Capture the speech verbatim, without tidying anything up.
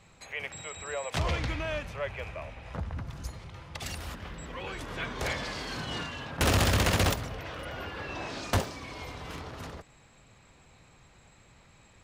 Phoenix two three on the front. Strike inbound. Throwing Semtex.